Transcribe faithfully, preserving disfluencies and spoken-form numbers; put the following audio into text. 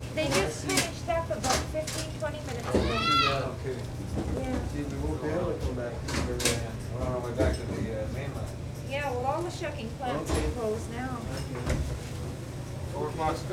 They just finished up about fifteen, twenty minutes ago. Yeah, okay. Yeah. See, we won't be able to come back. We're on our way back to the uh, main line. Yeah, well, all the shucking plants are closed now. Four o'clock's good.